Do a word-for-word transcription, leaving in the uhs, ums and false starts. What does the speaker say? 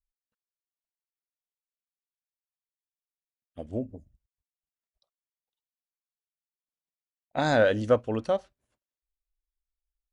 Ah bon? Ah, elle y va pour le taf?